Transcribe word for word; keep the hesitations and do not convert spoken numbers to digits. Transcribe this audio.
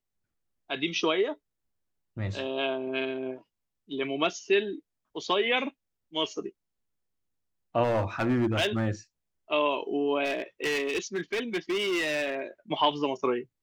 قديم شويه. ماشي. آه... لممثل قصير مصري. اه حبيبي ده. حلو. ماشي. اه واسم الفيلم فيه آه، محافظه مصريه.